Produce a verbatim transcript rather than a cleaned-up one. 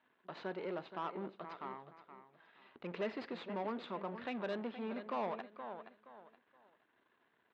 Og så er det ellers bare ud og trave. Den klassiske small talk omkring, hvordan det hele går,